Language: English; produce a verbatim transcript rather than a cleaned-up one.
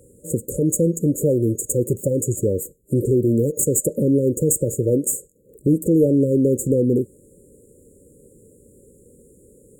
of content and training to take advantage of, including access to online test batch events, weekly online ninety-nine minute